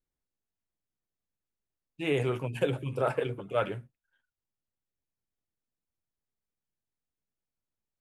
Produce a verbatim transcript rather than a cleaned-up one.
Sí, es lo, contra- lo contra- es lo contrario.